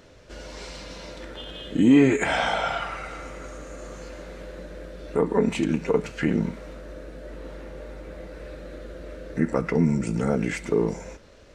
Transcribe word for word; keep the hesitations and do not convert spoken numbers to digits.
E dokončili tento film. I potom znali, što